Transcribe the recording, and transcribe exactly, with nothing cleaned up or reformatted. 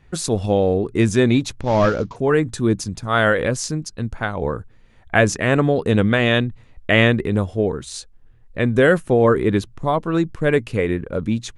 universal whole is in each part according to its entire essence and power, as animal in a man and in a horse, and therefore it is properly predicated of each